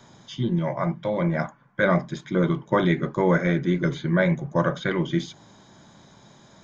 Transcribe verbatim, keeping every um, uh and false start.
Gino Antonia penaltist löödud golliga Go Ahead Eaglesi mängu korraks elu sisse.